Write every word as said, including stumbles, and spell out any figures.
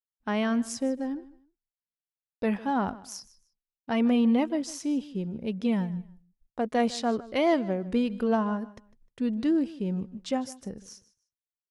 I answer them, perhaps I may never see him again, but I shall ever be glad to do him justice.